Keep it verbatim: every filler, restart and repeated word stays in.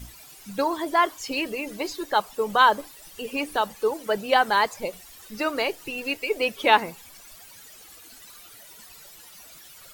ਦੋ ਹਜ਼ਾਰ ਛੇ ਦੇ ਵਿਸ਼ਵ ਕੱਪ ਤੋਂ ਬਾਅਦ ਇਹ ਸਭ ਤੋਂ ਵਧੀਆ ਮੈਚ ਹੈ ਜੋ ਮੈਂ ਟੀਵੀ 'ਤੇ ਦੇਖਿਆ ਹੈ।